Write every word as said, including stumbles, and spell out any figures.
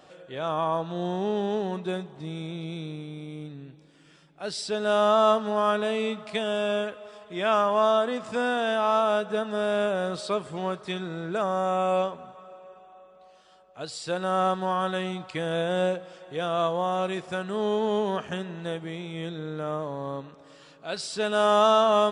يا عمود الدين. السلام عليك يا وارث آدم صفوة الله. السلام عليك يا وارث نوح النبي الله. السلام